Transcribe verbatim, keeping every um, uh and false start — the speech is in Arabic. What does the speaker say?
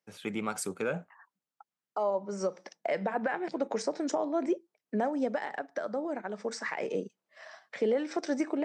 ثري دي Max وكده؟ آه بالضبط. بعد بقى ما آخُد الكورسات إن شاء الله دي، ناوية بقى أبدأ أدوّر على فرصة حقيقية. خلال الفترة دي كلّها